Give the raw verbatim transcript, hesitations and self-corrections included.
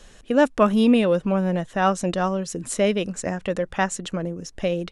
He left Bohemia with more than a thousand dollars in savings after their passage money was paid.